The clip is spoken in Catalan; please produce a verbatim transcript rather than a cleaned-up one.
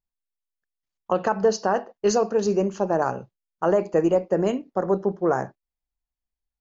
El cap d'estat és el president federal, electe directament per vot popular.